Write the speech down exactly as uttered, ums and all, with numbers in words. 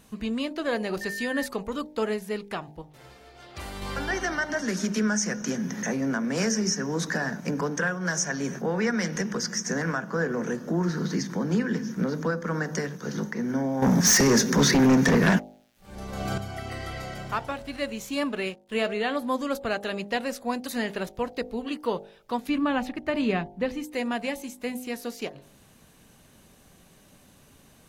Cumplimiento de las negociaciones con productores del campo. Cuando hay demandas legítimas se atiende. Hay una mesa y se busca encontrar una salida. Obviamente, pues que esté en el marco de los recursos disponibles. No se puede prometer pues lo que no se es posible entregar. A partir de diciembre, reabrirán los módulos para tramitar descuentos en el transporte público, confirma la Secretaría del Sistema de Asistencia Social.